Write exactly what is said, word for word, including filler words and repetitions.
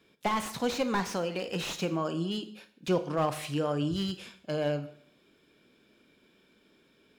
دستخوش مسائل اجتماعی، جغرافیایی،